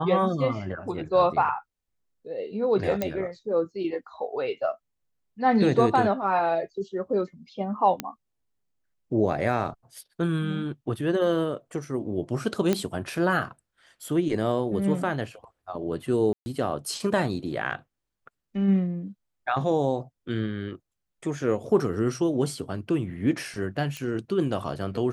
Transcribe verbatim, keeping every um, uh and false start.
原切哦，了食谱的解了解做法。对，因为我觉得每个人了解了。是有自己的口味的。那你做饭的对对对，话，就是会有什么偏好吗？我呀，嗯嗯，我觉得就是我不是特别喜欢吃辣，所以呢，我做嗯饭的时候啊，我就比较清淡一点。嗯然后，嗯，就是或者是说我喜欢炖鱼吃，但是炖的好像都